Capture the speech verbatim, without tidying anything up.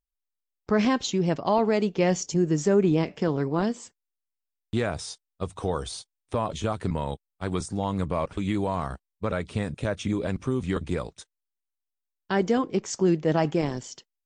Perhaps you have already guessed who the Zodiac Killer was? Yes, of course, thought Giacomo. I was wrong about who you are, but I can't catch you and prove your guilt. I don't exclude that I guessed.